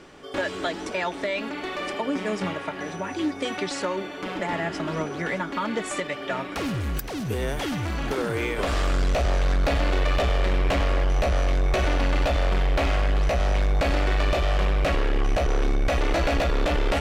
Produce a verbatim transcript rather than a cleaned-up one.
The, like, tail thing. It's always those motherfuckers. Why do you think you're so badass on the road? You're in a Honda Civic, dog. Yeah? Who are you?